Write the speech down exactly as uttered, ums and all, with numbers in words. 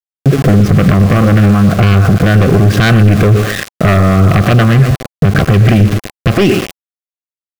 itu belum sempat nonton karena memang uh, kebetulan ada urusan gitu uh, apa namanya Kak Febri. Tapi